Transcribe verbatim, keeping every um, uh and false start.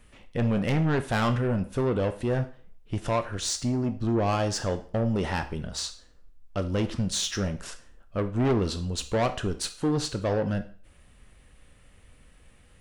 And when Amory found her in Philadelphia, he thought her steely blue eyes held only happiness. A latent strength, a realism was brought to its fullest development